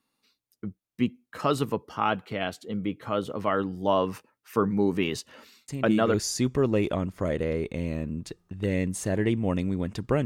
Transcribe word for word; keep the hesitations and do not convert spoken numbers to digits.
because of a podcast and because of our love for movies. San Diego, another super late on Friday, and then Saturday morning we went to brunch.